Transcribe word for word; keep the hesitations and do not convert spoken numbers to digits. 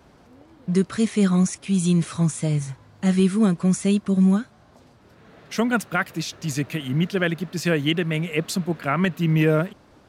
De préférence cuisine française. Avez-vous un conseil pour moi? Schon ganz praktisch, diese K I. Mittlerweile gibt es ja jede Menge Apps und Programme, die mir